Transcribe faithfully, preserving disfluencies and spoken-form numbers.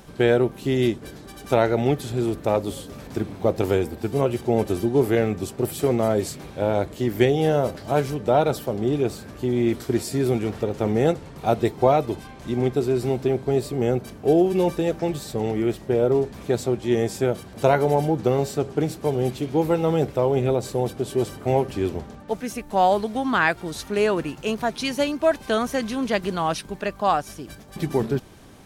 Espero que traga muitos resultados através do Tribunal de Contas, do governo, dos profissionais, uh, que venha ajudar as famílias que precisam de um tratamento adequado e muitas vezes não têm o conhecimento ou não têm a condição. E eu espero que essa audiência traga uma mudança, principalmente governamental, em relação às pessoas com autismo. O psicólogo Marcos Fleury enfatiza a importância de um diagnóstico precoce. Muito importante